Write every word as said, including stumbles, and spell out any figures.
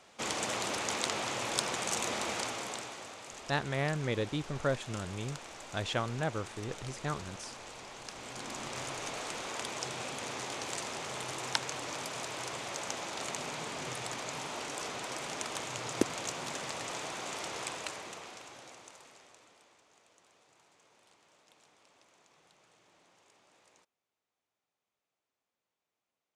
That man made a deep impression on me. I shall never forget his countenance.